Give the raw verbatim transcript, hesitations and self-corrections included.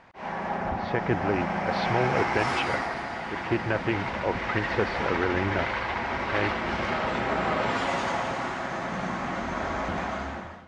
Secondly, a small adventure, the kidnapping of Princess Aurelina. And